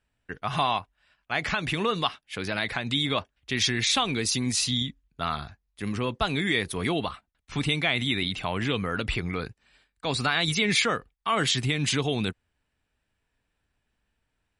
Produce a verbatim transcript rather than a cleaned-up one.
啊，来看评论吧。首先来看第一个，这是上个星期啊，这么说半个月左右吧，铺天盖地的一条热门的评论，告诉大家一件事儿：二十天之后呢，